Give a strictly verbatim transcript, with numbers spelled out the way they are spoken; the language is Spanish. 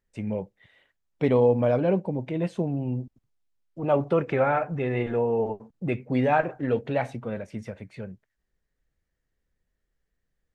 Asimov. Pero me hablaron como que él es un, un autor que va de, de lo, de cuidar lo clásico de la ciencia ficción.